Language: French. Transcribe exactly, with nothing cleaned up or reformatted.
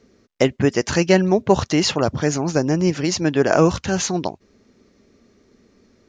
Elle peut être également portée sur la présence d'un anévrisme de l'aorte ascendant.